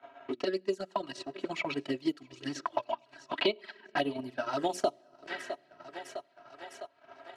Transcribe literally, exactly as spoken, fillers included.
Donc avec des informations qui vont changer ta vie et ton business, crois-moi. Ok? Allez, on y va. Avant ça, avant ça, avant ça.